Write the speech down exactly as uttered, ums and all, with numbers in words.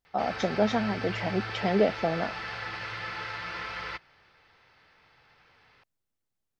呃，整个上海就全全给封了。